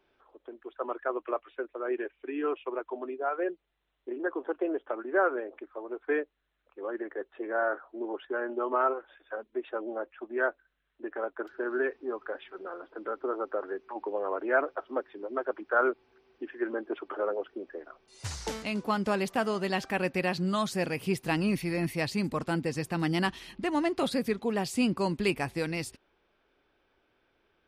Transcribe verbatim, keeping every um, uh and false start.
O tempo está marcado pola presenza de aire frío sobre a comunidade e ainda con certa inestabilidade que favorece que o aire que chega nubosidade do mar se deixa algunha chuvia de carácter feble e ocasional. As temperaturas da tarde pouco van a variar, as máximas na capital difícilmente superarán los quince grados. En cuanto al estado de las carreteras, no se registran incidencias importantes esta mañana. De momento se circula sin complicaciones.